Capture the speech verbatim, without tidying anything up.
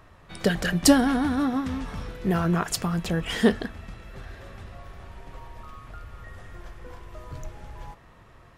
Dun dun dun! No, I'm not sponsored.